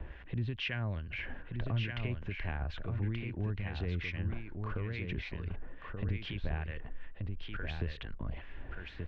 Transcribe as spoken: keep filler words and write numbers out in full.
It is a challenge it is to a undertake challenge the task of reorganization, reorganization courageously, courageously, and to keep at it and to keep persistently. At it persistently.